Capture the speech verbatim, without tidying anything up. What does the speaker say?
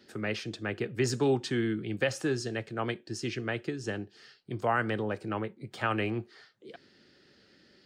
information to make it visible to investors and economic decision makers, and environmental economic accounting